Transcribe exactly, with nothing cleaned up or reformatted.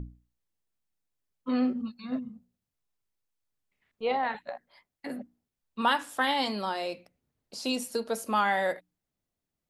Mhm. Yeah. 'Cause my friend, like, she's super smart.